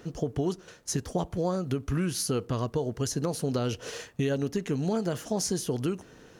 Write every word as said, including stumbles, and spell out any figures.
propose, c'est trois points de plus par rapport au précédent sondage. Et à noter que moins d'un Français sur deux